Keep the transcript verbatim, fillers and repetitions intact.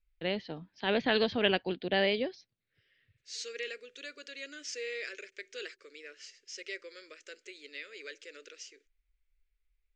Eso. ¿Sabes algo sobre la cultura de ellos? Sobre la cultura ecuatoriana sé al respecto de las comidas. Sé que comen bastante guineo, igual que en otras ciudades.